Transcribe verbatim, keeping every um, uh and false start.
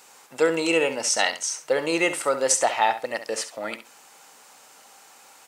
they're needed in a sense. They're needed for this to happen at this point.